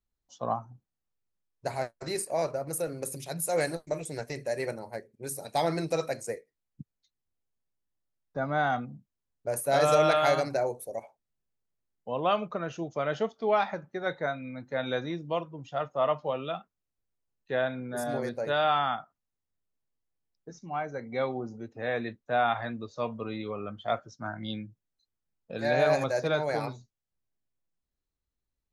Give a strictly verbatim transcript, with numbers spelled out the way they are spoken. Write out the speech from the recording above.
بصراحه. ده حديث اه، ده مثلا بس مش حديث قوي يعني، بقاله سنتين تقريبا او حاجه، لسه اتعمل منه ثلاث اجزاء. تمام. بس عايز اقول لك حاجه آه جامده قوي بصراحه. والله ممكن اشوف. انا شفت واحد كده كان كان لذيذ برضو، مش عارف تعرفه ولا لا. كان آه، اسمه ايه طيب؟ بتاع، اسمه عايز اتجوز بيتهيألي، بتاع هند صبري ولا مش عارف اسمها مين، اللي هي ياه ده قديم الممثله قوي يا عم. التونس.